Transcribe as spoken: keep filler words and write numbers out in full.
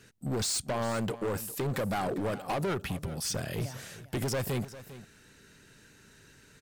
respond or think about what other people say, because I think